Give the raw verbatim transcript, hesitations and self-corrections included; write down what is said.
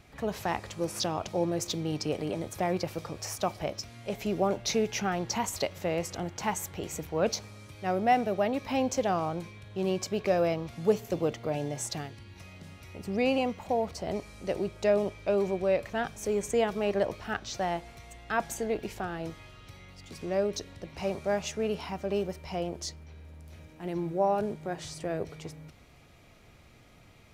The effect will start almost immediately and it's very difficult to stop it. If you want to try and test it first on a test piece of wood. Now remember, when you paint it on, you need to be going with the wood grain this time. It's really important that we don't overwork that. So you'll see I've made a little patch there. It's absolutely fine. So just load the paintbrush really heavily with paint and in one brush stroke, just